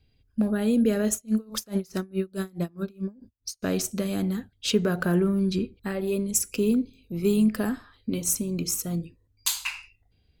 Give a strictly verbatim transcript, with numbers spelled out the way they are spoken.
Mu bayimbi abasinga okusanyusa mu Uganda mulimu Spice Diana, Sheebah Karungi, Alien Skin, Vinka ne Cindy Sanyu.